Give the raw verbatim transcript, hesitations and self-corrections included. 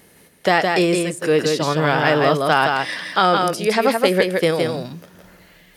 That, that is, is a good, good genre. genre. I love, I love that. that. Um, um, do you do have, you a, have favorite a favorite film? film?